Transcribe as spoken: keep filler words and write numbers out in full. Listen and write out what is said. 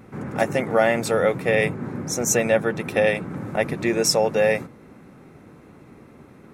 I think rhymes are okay, since they never decay. I could do this all day.